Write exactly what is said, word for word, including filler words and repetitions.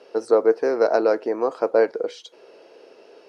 از رابطه و علاقه ما خبر داشت.